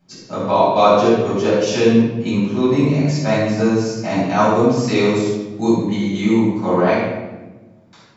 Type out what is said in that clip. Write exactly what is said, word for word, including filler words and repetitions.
about budget projection, including expenses and album sales, would be you, correct?